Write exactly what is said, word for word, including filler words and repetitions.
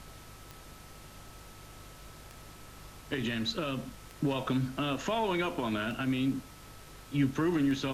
Hey, James. Uh, welcome. Uh, following up on that, I mean, you've proven yourself